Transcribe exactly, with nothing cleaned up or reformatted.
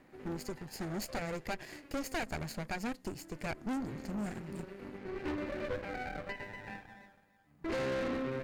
un'istituzione storica che è stata la sua casa artistica negli ultimi anni.